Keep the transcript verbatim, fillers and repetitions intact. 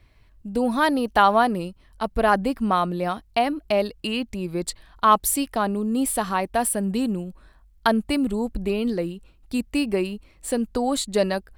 ਦੋਹਾਂ ਨੇਤਾਵਾਂ ਨੇ ਅਪਰਾਧਿਕ ਮਾਮਲਿਆਂ ਐੱਮ ਐੱਲ ਏ ਟੀ ਵਿੱਚ ਆਪਸੀ ਕਾਨੂੰਨੀ ਸਹਾਇਤਾ ਸੰਧੀ ਨੂੰ ਅੰਤਿਮ ਰੂਪ ਦੇਣ ਲਈ ਕੀਤੀ ਗਈ ਸੰਤੋਸ਼ਜਨਕ